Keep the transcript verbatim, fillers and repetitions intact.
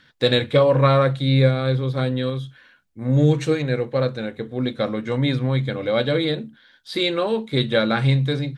tener que ahorrar aquí a esos años mucho dinero para tener que publicarlo yo mismo y que no le vaya bien, sino que ya la gente, sí-